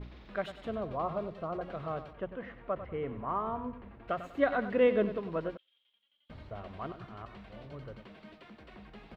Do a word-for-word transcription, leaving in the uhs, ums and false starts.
कश्चन वाहनचालकः चतुष्पथे मां तस्य अग्रे गन्तुं वदति सा मनः मोदति।